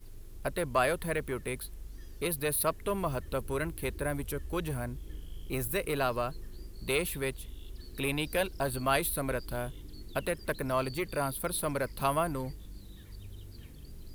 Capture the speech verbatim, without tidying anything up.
ਅਤੇ ਬਾਇਓਥੈਰੇਪਿਊਟਿਕਸ ਇਸ ਦੇ ਸਭ ਤੋਂ ਮਹੱਤਵਪੂਰਨ ਖੇਤਰਾਂ ਵਿੱਚੋਂ ਕੁਝ ਹਨ। ਇਸ ਦੇ ਇਲਾਵਾ ਦੇਸ਼ ਵਿੱਚ ਕਲੀਨਿਕਲ ਅਜ਼ਮਾਇਸ਼ ਸਮਰੱਥਾ ਅਤੇ ਤਕਨਾਲੋਜੀ ਟਰਾਂਸਫਰ ਸਮਰੱਥਾਵਾਂ ਨੂੰ